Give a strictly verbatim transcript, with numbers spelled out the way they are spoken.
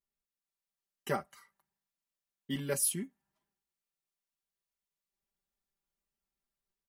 quatre. Il l'a su ?